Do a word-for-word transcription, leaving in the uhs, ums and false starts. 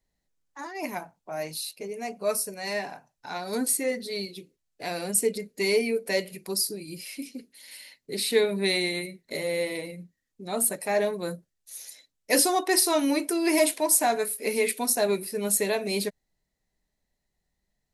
Ai, rapaz, aquele negócio, né? A ânsia de, de- a ânsia de ter e o tédio de possuir. Deixa eu ver. É, Nossa, caramba. Eu sou uma pessoa muito irresponsável, irresponsável financeiramente.